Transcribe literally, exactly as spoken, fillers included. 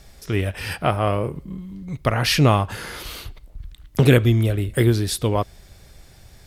je prašná, kde by měly existovat